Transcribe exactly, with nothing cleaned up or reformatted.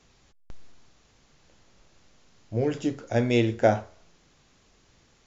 мультик амелька